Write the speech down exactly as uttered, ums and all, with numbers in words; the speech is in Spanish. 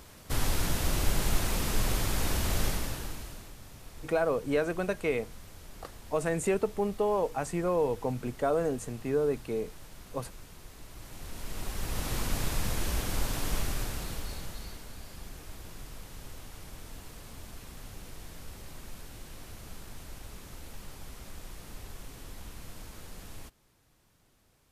Claro, y haz de cuenta que, o sea, en cierto punto ha sido complicado en el sentido de que, o sea,